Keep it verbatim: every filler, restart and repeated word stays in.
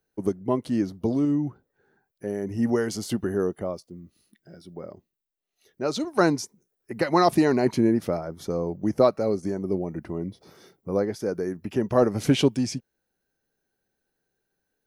The monkey is blue, and he wears a superhero costume as well. Now, Super Friends, it got, went off the air in nineteen eighty-five, so we thought that was the end of the Wonder Twins. But like I said, they became part of official D C.